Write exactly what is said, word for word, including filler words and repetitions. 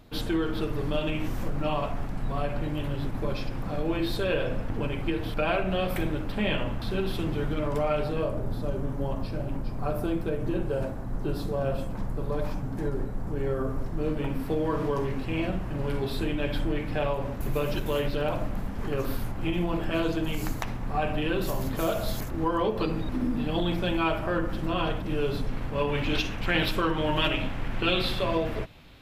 Stewards of the money or not, my opinion is a question. I always said, when it gets bad enough in the town, citizens are going to rise up and say we want change. I think they did that this last election period. We are moving forward where we can, and we will see next week how the budget lays out. If anyone has any ideas on cuts, we're open. The only thing I've heard tonight is, well, we just transfer more money. It does solve